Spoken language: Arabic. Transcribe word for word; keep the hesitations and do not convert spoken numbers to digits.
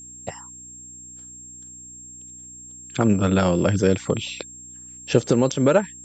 الحمد لله والله زي الفل. شفت الماتش امبارح؟